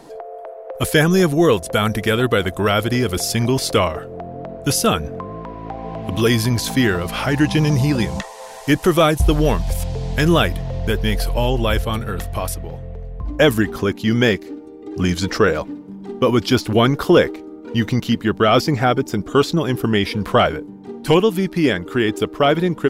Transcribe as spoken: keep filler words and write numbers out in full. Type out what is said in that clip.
A family of worlds bound together by the gravity of a single star. The Sun. A blazing sphere of hydrogen and helium. It provides the warmth and light that makes all life on Earth possible. Every click you make leaves a trail. But with just one click, you can keep your browsing habits and personal information private. TotalVPN creates a private encryption